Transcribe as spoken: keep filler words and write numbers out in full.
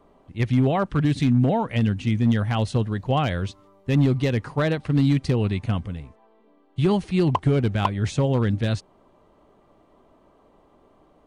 If you are producing more energy than your household requires, then you'll get a credit from the utility company. You'll feel good about your solar investment.